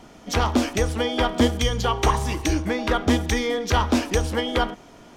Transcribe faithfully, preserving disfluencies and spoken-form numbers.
Yes, me have the danger posse. Me have the danger. Yes, me have.